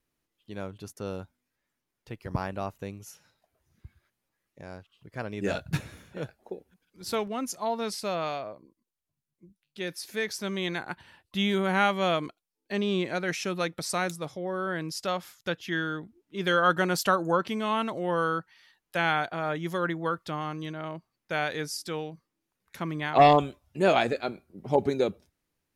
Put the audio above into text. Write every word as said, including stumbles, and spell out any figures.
you know, just to take your mind off things. Yeah, we kind of need yeah. that. Yeah, cool. So once all this uh, gets fixed, I mean, do you have um, any other shows, like besides the horror and stuff, that you're either are going to start working on, or that uh, you've already worked on, you know, that is still coming out? Um, no, I th- I'm hoping to